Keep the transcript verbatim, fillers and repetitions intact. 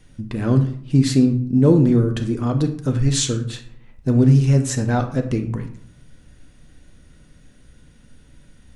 Down, he seemed no nearer to the object of his search than when he had set out at daybreak.